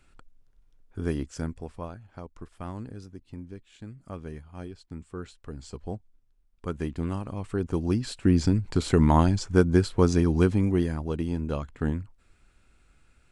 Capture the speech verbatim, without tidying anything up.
They exemplify how profound is the conviction of a highest and first principle, but they do not offer the least reason to surmise that this was a living reality in doctrine.